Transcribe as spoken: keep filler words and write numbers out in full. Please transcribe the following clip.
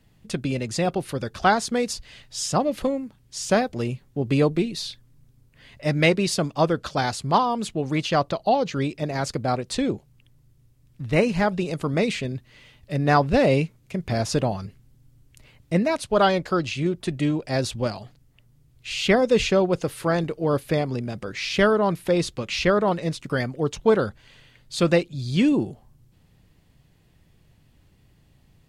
to be an example for their classmates, some of whom, sadly, will be obese. And maybe some other class moms will reach out to Audrey and ask about it too. They have the information, and now they can pass it on. And that's what I encourage you to do as well. Share the show with a friend or a family member. Share it on Facebook. Share it on Instagram or Twitter so that you